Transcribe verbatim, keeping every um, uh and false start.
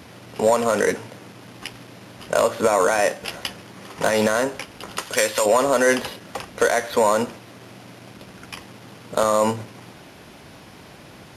one hundred. That looks about right. ninety-nine. Okay, so one hundred for x one. Um,